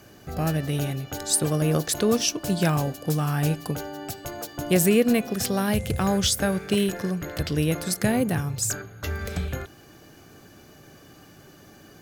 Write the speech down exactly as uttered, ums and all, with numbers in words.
Pavadieni sola ilgstošu, jauku laiku. Ja zirneklis laiki auž savu tīklu, tad lietus gaidāms.